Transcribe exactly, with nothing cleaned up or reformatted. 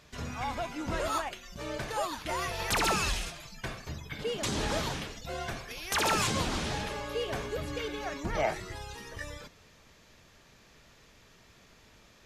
I'll help you right away. Go, Dad, you're mine. Keel. Keel, you stay there and rest.